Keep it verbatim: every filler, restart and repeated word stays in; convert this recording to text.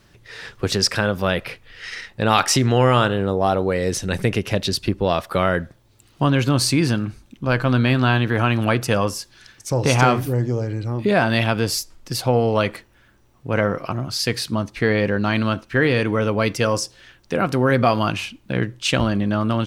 which is kind of like an oxymoron in a lot of ways. And I think it catches people off guard. Well, and there's no season. Like on the mainland, if you're hunting whitetails, it's all they state have, regulated, huh? Yeah, and they have this this whole like whatever, I don't know, six month period or nine month period where the whitetails, they don't have to worry about much. They're chilling, you know. No one's